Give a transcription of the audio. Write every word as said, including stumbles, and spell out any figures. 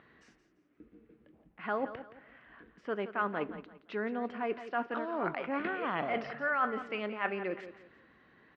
help. So they found like journal type stuff in her. Oh, God. And her on the stand having to explain